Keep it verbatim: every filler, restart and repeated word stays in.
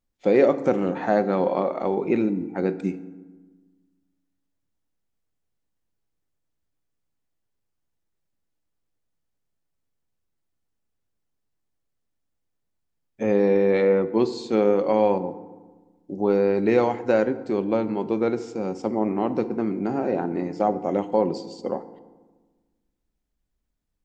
فايه اكتر حاجة او, أو ايه الحاجات دي؟ آه بص اه آه، وليا واحدة قريبتي والله الموضوع ده لسه سامعه النهاردة كده منها، يعني صعبت عليها خالص الصراحة.